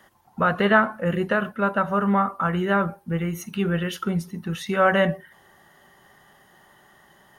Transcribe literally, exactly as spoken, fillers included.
Batera, Herritar Plataforma ari da bereziki berezko instituzioaren